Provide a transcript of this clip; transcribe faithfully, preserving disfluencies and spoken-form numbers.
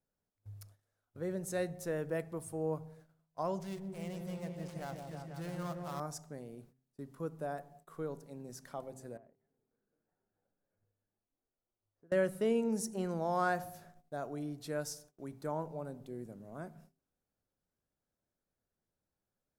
I've even said to Beck before, I'll do anything at this house. Just do not ask me to put that quilt in this cover today. There are things in life that we just, we don't want to do them, right?